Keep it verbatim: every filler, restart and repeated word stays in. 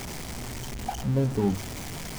선배도